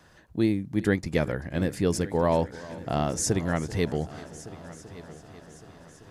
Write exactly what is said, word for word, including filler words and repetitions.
we we drink together, and it feels like we're all uh, sitting around a table.